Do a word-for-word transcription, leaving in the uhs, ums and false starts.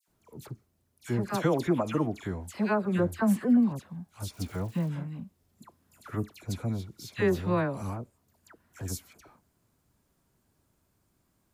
어 그 예 제가, 제가 어떻게 만들어 볼게요. 제가 그 몇 장 쓰는 거죠. 아 진짜요? 네네네. 그렇 괜찮으신가요? 네 좋아요. 아 알겠습니다.